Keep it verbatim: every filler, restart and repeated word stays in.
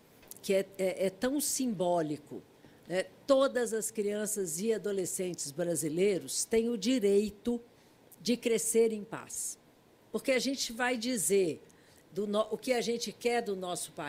que é, é, é tão simbólico. Né? Todas as crianças e adolescentes brasileiros têm o direito de crescer em paz. Porque a gente vai dizer do no, o que a gente quer do nosso país.